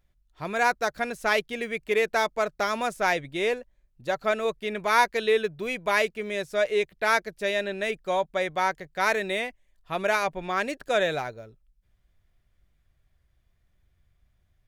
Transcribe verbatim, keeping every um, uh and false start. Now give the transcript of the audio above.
हमरा तखन साइकिल विक्रेता पर तामस आबि गेल जखन ओ किनबाक लेल दुइ बाइकमेसँ एकटाक चयन नहि कऽ पयबाक कारणेँ हमरा अपमानित करय लागल।